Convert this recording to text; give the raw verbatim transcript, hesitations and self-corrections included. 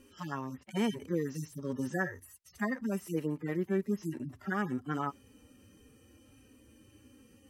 hot, and irresistible desserts. Start by saving thirty-three percent with Prime on all